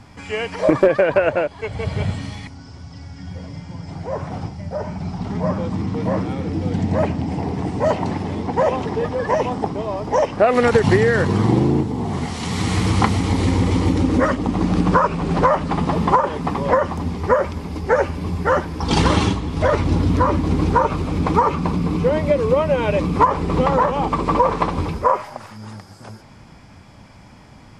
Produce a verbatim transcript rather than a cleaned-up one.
Kid. Have another beer. Try and get a run at it. Start off.